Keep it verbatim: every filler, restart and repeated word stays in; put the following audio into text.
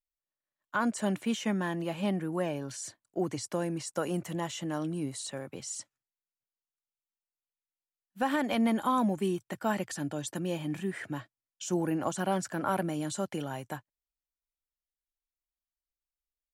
Anton Fisherman ja Henry Wales, uutistoimisto International News Service. Vähän ennen aamuviittä kahdeksantoista miehen ryhmä, suurin osa Ranskan armeijan sotilaita,